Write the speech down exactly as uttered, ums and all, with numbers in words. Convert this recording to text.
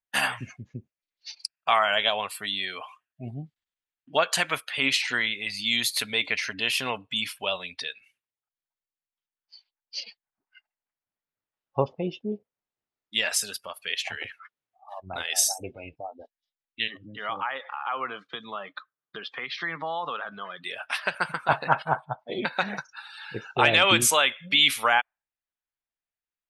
All right, I got one for you. hmm What type of pastry is used to make a traditional beef Wellington? Puff pastry? Yes, it is puff Okay. pastry. Oh my god, Nice. I didn't brain fog that. You, you know, I I would have been like, "There's pastry involved." I would have had no idea. It's I uh, know it's beef. like beef wrap.